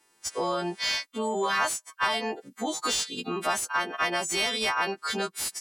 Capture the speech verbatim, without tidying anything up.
Und du hast ein Buch geschrieben, was an einer Serie anknüpft,